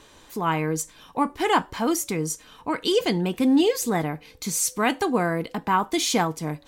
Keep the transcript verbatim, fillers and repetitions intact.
flyers or put up posters or even make a newsletter to spread the word about the shelter